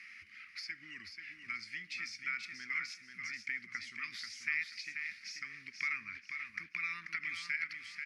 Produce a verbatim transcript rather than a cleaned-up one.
Seguro, seguro. Das vinte cidades com melhor desempenho educacional, sete são do Paraná. Então o Paraná no caminho certo.